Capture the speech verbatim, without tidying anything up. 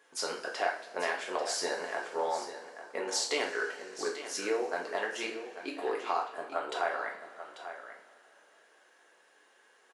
attacked the national sin and wrong in the Standard with zeal and energy equally hot and untiring.